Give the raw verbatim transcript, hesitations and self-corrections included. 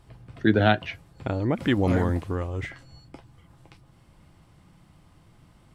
through the hatch. Uh, there might be one more in garage.